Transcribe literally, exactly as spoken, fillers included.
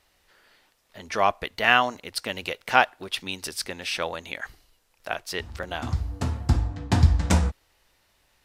and drop it down, it's going to get cut, which means it's going to show in here. That's it for now.